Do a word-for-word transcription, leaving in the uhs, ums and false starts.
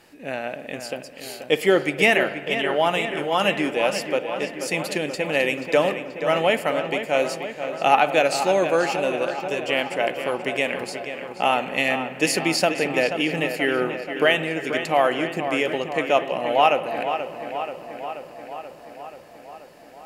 uh, instance. If you're a beginner and you're wanting, you want to do this, but it seems too intimidating, don't run away from it, because uh, I've got a slower version of the, the jam track for beginners. Um, and this would be something that even if you're brand new to the guitar, you could be able to pick up on a lot of that.